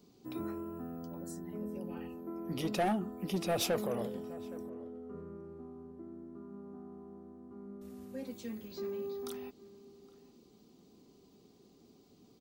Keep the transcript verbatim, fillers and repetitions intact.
What was the name of your wife? Gita, Gita Sokolov. Where did you and Gita meet?